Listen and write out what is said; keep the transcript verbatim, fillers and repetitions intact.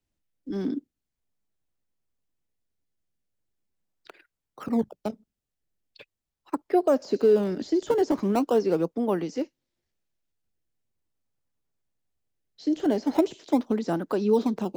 음. 그러게. 학교가 지금 신촌에서 강남까지가 몇 분 걸리지? 신촌에서 삼십 분 정도 걸리지 않을까? 이 호선 타고.